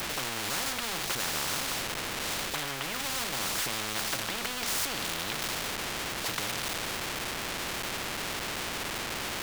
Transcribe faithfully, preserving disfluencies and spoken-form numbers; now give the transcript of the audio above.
And you are watching B B C Today.